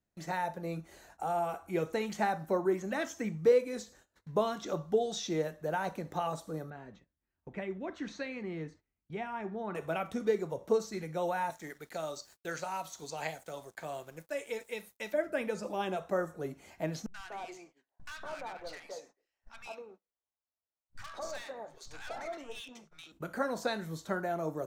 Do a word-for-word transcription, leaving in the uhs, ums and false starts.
happening. Uh, you know, things happen for a reason. That's the biggest bunch of bullshit that I can possibly imagine. Okay, what you're saying is, yeah, I want it, but I'm too big of a pussy to go after it because there's obstacles I have to overcome. And if they, if if, if everything doesn't line up perfectly and it's not easy, I'm not, not going to chase it. I mean, I mean Colonel Sanders was, was But Colonel Sanders was turned down over a